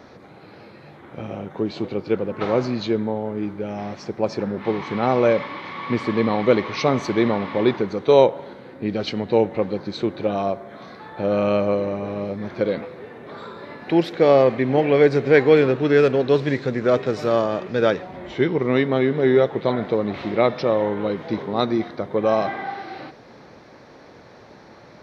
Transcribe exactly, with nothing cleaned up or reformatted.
koji sutra treba da prevaziđemo i da se plasiramo u polufinale. Mislim da imamo velike šanse, da imamo kvalitet za to i da ćemo to opravdati sutra na terenu. Turska bi mogla već za dve godine da bude jedan od ozbiljnih kandidata za medalje. Sigurno imaju, imaju jako talentovanih igrača, ovaj, tih mladih, tako da